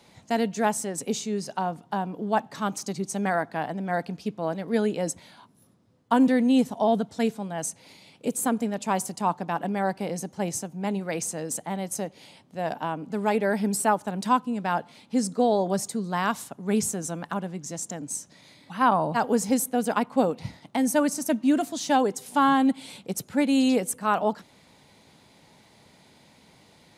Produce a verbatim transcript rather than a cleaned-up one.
that addresses issues of um, what constitutes America and the American people. And it really is, underneath all the playfulness, it's something that tries to talk about America is a place of many races, and it's a, the, um, the writer himself that I'm talking about, his goal was to laugh racism out of existence. Wow. That was his, those are, I quote. And so it's just a beautiful show. It's fun, it's pretty, it's got all